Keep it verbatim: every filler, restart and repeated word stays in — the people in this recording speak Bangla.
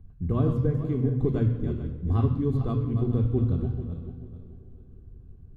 ডয়েশ ব্যাংকে মুখ্য দায়িত্বে ভারতীয় স্টাফ রিপোর্টার কলকাতা।